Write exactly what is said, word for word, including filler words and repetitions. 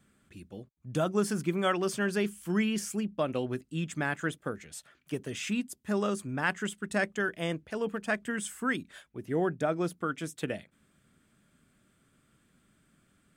people, Douglas is giving our listeners a free sleep bundle with each mattress purchase. Get the sheets, pillows, mattress protector, and pillow protectors free with your Douglas purchase today.